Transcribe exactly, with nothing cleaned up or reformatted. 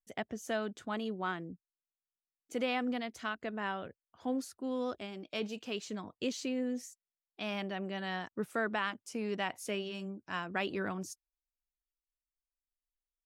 episode twenty-one. Today I'm going to talk about homeschool and educational issues, and I'm going to refer back to that saying, uh, write your own story.